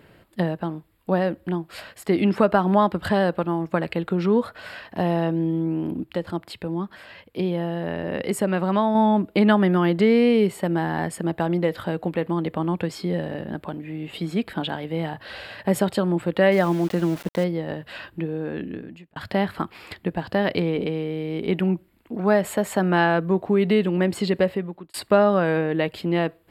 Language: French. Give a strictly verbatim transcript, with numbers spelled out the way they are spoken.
Euh, pardon. Ouais, non, c'était une fois par mois à peu près pendant voilà, quelques jours, euh, peut-être un petit peu moins. Et, euh, et ça m'a vraiment énormément aidée et ça m'a, ça m'a permis d'être complètement indépendante aussi euh, d'un point de vue physique. Enfin, j'arrivais à, à sortir de mon fauteuil, à remonter dans mon fauteuil euh, de, de, du parterre, enfin, de parterre. Et, et, et donc, ouais, ça, ça m'a beaucoup aidée. Donc, même si j'ai pas fait beaucoup de sport, euh, la kiné a